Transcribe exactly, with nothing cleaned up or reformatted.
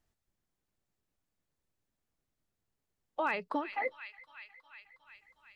Uai, com, cer-